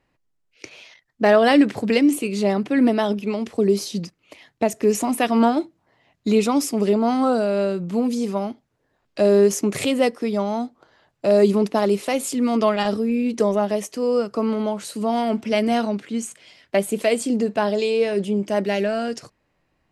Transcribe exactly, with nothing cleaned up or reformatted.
Bah alors là, le problème, c'est que j'ai un peu le même argument pour le sud. Parce que sincèrement, les gens sont vraiment euh, bons vivants, euh, sont très accueillants, euh, ils vont te parler facilement dans la rue, dans un resto, euh, comme on mange souvent en plein air en plus, bah, c'est facile de parler euh, d'une table à l'autre.